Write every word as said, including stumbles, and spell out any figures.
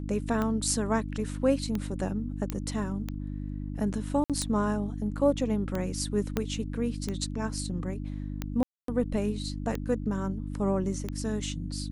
They found Sir Ratcliffe waiting for them at the town, and the fond smile and cordial embrace with which he greeted Glastonbury more than repaid that good man for all his exertions.